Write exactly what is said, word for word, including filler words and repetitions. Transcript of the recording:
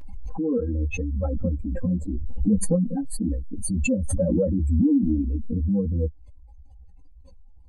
poorer nation by twenty twenty, with some estimates that suggest that what is really needed is more than a